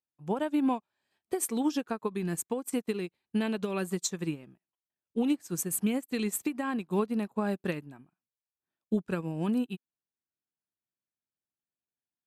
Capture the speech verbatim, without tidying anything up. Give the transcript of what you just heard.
boravimo, te služe kako bi nas podsjetili na nadolazeće vrijeme. U njih su se smjestili svi dani godine koja je pred nama. Upravo oni i